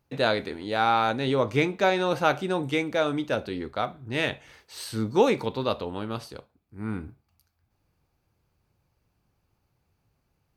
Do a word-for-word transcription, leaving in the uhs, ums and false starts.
てあげて、いやーね、要は限界の先の限界を見たというか、ね、すごいことだと思いますよ。うん。